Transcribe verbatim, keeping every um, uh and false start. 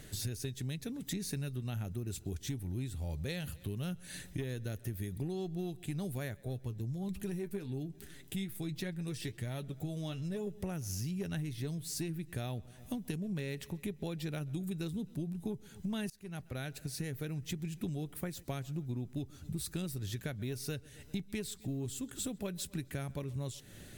Recentemente a notícia, né, do narrador esportivo Luiz Roberto, né, é, da T V Globo, que não vai à Copa do Mundo, que ele revelou que foi diagnosticado com uma neoplasia na região cervical. É um termo médico que pode gerar dúvidas no público, mas que na prática se refere a um tipo de tumor que faz parte do grupo dos cânceres de cabeça e pescoço. O que o senhor pode explicar para os nossos